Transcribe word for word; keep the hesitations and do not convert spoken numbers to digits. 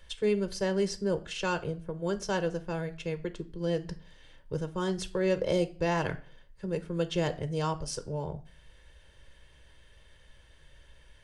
A stream of Sally's milk shot in from one side of the firing chamber to blend with a fine spray of egg batter coming from a jet in the opposite wall.